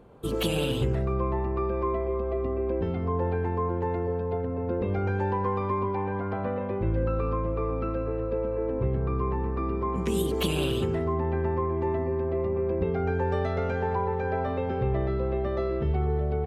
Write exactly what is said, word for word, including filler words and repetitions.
Game. B game.